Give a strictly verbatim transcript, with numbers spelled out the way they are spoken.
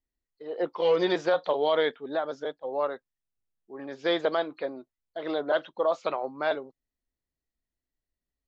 القوانين ازاي اتطورت، واللعبه ازاي اتطورت، وان ازاي زمان كان اغلب لعيبه الكوره اصلا عمال.